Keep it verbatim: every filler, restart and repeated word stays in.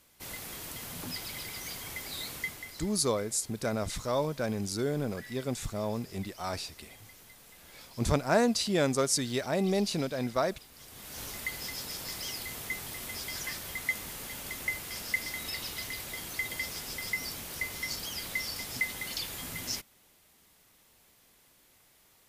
Du sollst mit deiner Frau, deinen Söhnen und ihren Frauen in die Arche gehen. Und von allen Tieren sollst du je ein Männchen und ein Weibchen